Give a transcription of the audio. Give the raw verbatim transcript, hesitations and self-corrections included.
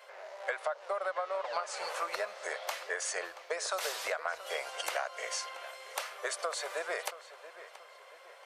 El factor de valor más influyente es el peso del diamante en quilates. Esto se debe